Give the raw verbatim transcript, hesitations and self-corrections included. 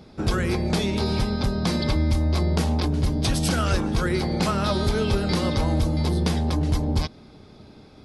Break me, just try and break my will and my bones.